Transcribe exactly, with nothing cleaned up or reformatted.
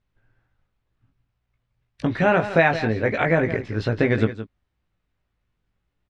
I'm kind of fascinated. I, I got to get to this. I think it's a